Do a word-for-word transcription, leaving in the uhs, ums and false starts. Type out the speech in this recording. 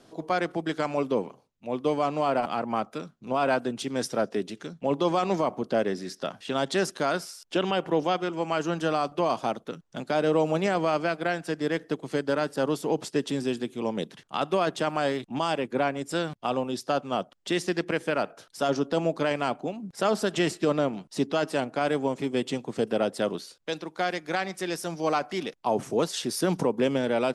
ocupa Republica Moldova. Moldova nu are armată, nu are adâncime strategică. Moldova nu va putea rezista. Și în acest caz, cel mai probabil vom ajunge la a doua hartă, în care România va avea graniță directă cu Federația Rusă opt sute cincizeci de kilometri. A doua, cea mai mare graniță al unui stat NATO. Ce este de preferat? Să ajutăm Ucraina acum sau să gestionăm situația în care vom fi vecini cu Federația Rusă? Pentru care granițele sunt volatile. Au fost și sunt probleme în relația